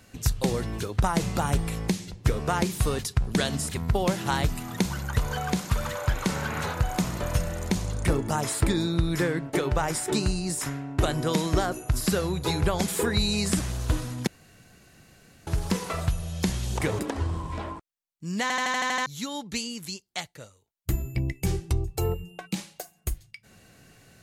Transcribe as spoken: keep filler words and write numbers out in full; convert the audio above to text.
Or go by bike, go by foot, run, skip or hike. Go by scooter, go by skis, bundle up so you don't freeze. Go. Now you'll be the echo.